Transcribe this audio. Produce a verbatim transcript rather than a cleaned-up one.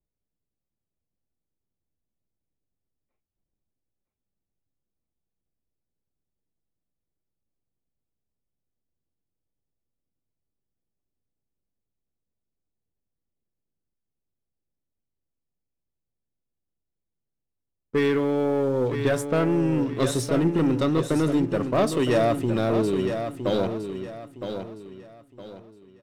Pero ya están, o se están implementando apenas la interfaz o ya al final todo.